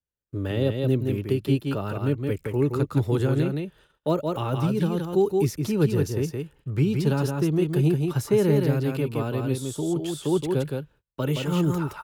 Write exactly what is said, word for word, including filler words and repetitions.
मैं अपने बेटे की कार में पेट्रोल खत्म हो जाने और आधी रात को इसकी वजह से बीच रास्ते में कहीं फंसे रह जाने के बारे में सोच सोच कर परेशान था।